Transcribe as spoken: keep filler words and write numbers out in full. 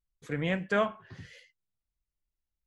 sufrimiento.